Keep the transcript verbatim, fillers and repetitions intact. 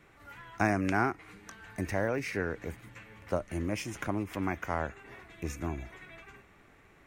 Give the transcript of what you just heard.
I am not entirely sure if the emissions coming from my car is normal.